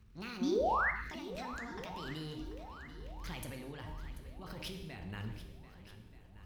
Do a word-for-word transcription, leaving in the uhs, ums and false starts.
หน้านี้ก็ยังทำตัวปกติดีใครจะไปรู้ล่ะว่าเขาคิดแบบนั้น